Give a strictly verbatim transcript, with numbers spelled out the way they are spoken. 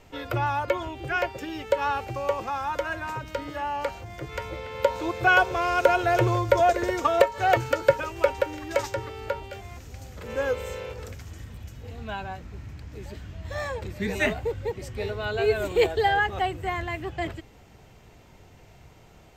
दारू का ठीका तोहार आखिया तू ता मार ले लू गोरी हो के मतिया बस महाराज फिर से इसके अलावा अलग अलग कैसे अलग